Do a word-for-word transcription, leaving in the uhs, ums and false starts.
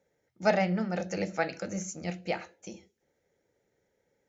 Vorrei il numero telefonico del signor Piatti.